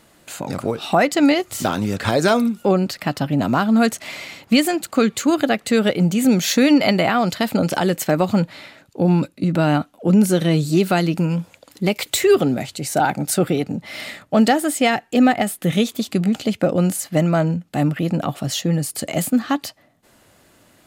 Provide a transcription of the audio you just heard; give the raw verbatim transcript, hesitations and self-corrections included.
Jawohl. Heute mit Daniel Kaiser und Katharina Marenholz. Wir sind Kulturredakteure in diesem schönen N D R und treffen uns alle zwei Wochen, um über unsere jeweiligen Lektüren, möchte ich sagen, zu reden. Und das ist ja immer erst richtig gemütlich bei uns, wenn man beim Reden auch was Schönes zu essen hat.